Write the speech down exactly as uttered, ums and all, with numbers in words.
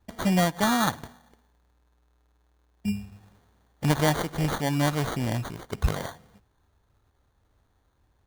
to know God. And if that's the case, you'll never see answers to prayer.